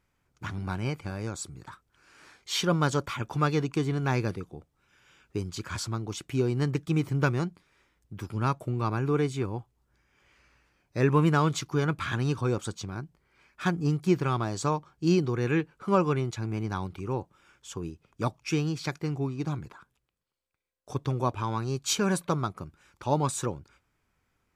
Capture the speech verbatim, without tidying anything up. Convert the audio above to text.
낭만의 대화였습니다. 실험마저 달콤하게 느껴지는 나이가 되고 왠지 가슴 한 곳이 비어있는 느낌이 든다면 누구나 공감할 노래지요. 앨범이 나온 직후에는 반응이 거의 없었지만 한 인기 드라마에서 이 노래를 흥얼거리는 장면이 나온 뒤로 소위 역주행이 시작된 곡이기도 합니다. 고통과 방황이 치열했던 만큼 더 멋스러운